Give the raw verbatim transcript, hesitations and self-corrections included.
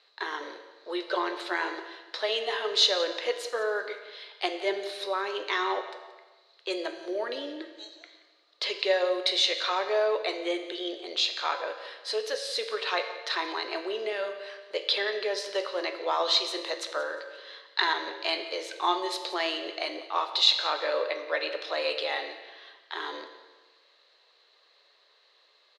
Um, we've gone from playing the home show in Pittsburgh and them flying out in the morning to go to Chicago and then being in Chicago. So it's a super tight timeline. And we know that Karen goes to the clinic while she's in Pittsburgh um, and is on this plane and off to Chicago and ready to play again. Um,